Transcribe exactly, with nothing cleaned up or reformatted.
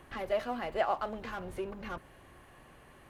หายใจเข้าหายใจออกอ่ะมึงทำซิมึงทำ